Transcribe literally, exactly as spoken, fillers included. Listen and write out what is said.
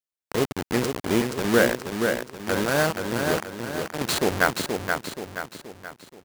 red, red, and laugh, and laugh, and laugh. I'm so happy, so happy, so happy, so happy, so happy.